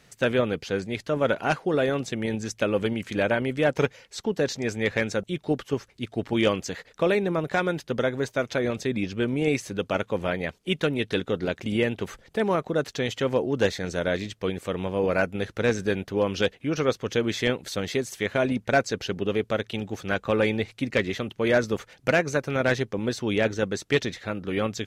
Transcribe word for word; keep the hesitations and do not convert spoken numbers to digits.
Stawiony przez nich towar, a hulający między stalowymi filarami wiatr skutecznie zniechęca i kupców, i kupujących. Kolejny mankament to brak wystarczającej liczby miejsc do parkowania. I to nie tylko dla klientów. Temu akurat częściowo uda się zaradzić, poinformował radnych prezydent Łomży. Już rozpoczęły się w sąsiedztwie hali prace przy budowie parkingów na kolejnych kilkadziesiąt pojazdów. Brak za to na razie pomysłu, jak zabezpieczyć handlujących